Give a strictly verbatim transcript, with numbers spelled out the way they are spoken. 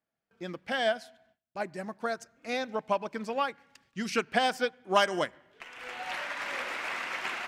in the past by Democrats and Republicans alike. You should pass it right away.